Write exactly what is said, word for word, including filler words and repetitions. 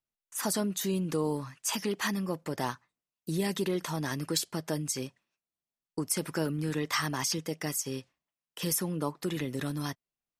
서점 주인도 책을 파는 것보다 이야기를 더 나누고 싶었던지 우체부가 음료를 다 마실 때까지 계속 넋두리를 늘어놓았다.